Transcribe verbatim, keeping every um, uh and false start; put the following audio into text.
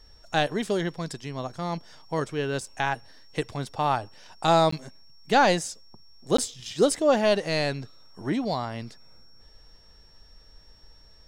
at refill your hit points at gmail dot com or tweet at us at hitpointspod. Um, guys, let's let's go ahead and rewind